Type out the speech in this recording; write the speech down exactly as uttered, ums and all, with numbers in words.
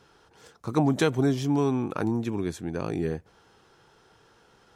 가끔 문자 보내주신 분 아닌지 모르겠습니다. 예.